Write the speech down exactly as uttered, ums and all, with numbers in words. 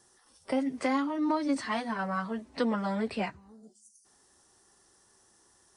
跟咱会某些菜场嘛，会这么冷的天。